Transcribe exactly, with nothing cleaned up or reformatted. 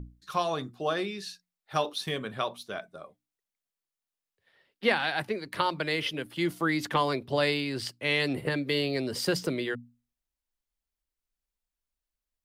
calling plays helps him and helps that, though. Yeah, I think the combination of Hugh Freeze calling plays and him being in the system, you're